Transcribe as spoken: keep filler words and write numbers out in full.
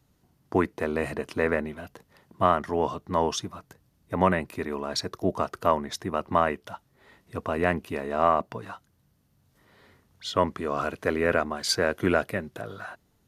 Puitten lehdet levenivät, maan ruohot nousivat ja monenkirjulaiset kukat kaunistivat maita, jopa jänkiä ja aapoja. Sompio harteli erämaissa ja kyläkentällä.